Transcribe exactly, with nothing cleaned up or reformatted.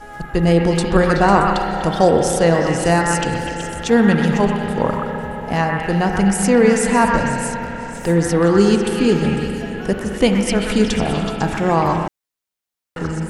have been able to bring about the wholesale disaster Germany hoped for. And when nothing serious happens, there is a relieved feeling that the things are futile after all.